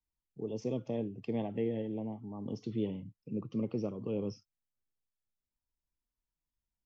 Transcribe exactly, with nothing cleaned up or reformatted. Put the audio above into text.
والاسئله بتاع الكيمياء العاديه هي اللي انا ما نقصت فيها يعني، لان كنت مركز على القضايا بس.